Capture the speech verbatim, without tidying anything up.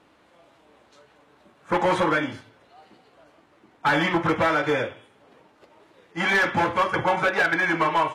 Il faut qu'on s'organise. Ali nous prépare la guerre. Il est important, c'est comme vous avez dit, amener les mamans.